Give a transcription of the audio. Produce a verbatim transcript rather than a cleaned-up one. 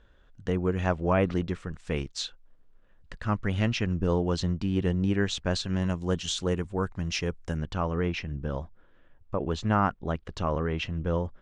they would have widely different fates. The Comprehension Bill was indeed a neater specimen of legislative workmanship than the Toleration Bill, but was not, like the Toleration Bill,